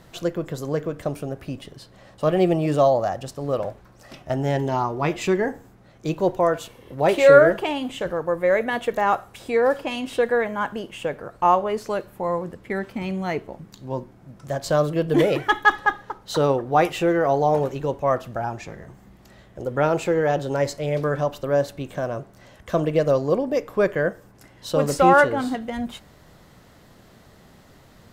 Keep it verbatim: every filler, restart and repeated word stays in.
liquid because the liquid comes from the peaches. So I didn't even use all of that, just a little. And then uh, white sugar, equal parts white pure sugar. Pure cane sugar. We're very much about pure cane sugar and not beet sugar. Always look for the pure cane label. Well, that sounds good to me. So white sugar along with equal parts brown sugar. And the brown sugar adds a nice amber, helps the recipe kind of come together a little bit quicker. So Would the sorghum peaches, have been